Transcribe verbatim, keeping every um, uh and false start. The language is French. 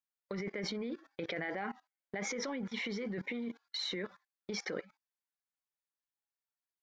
Aux États-Unis et Canada, la saison est diffusée depuis sur History.